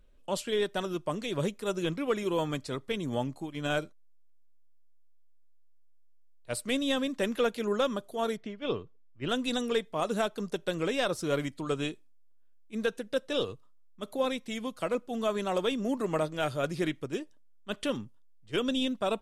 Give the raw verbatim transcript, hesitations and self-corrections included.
Australia தனது பங்கை வகிக்கிறது என்று வெளியுறவு அமைச்சர் பெனி வாங் கூறினார். டஸ்மேனியாவின் தென்கிழக்கில் உள்ள மெக்வாரி தீவில் விலங்கினங்களை பாதுகாக்கும் திட்டங்களை அரசு அறிவித்துள்ளது. இந்த திட்டத்தில் மெக்வாரி தீவு கடல் பூங்காவின் அளவை மூன்று மடங்காக அதிகரிப்பது மற்றும் ஜெர்மனியின் பரப்பு